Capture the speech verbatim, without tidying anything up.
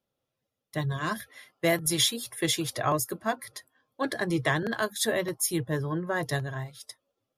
Danach werden sie Schicht für Schicht ausgepackt und an die dann aktuelle Zielperson weitergereicht.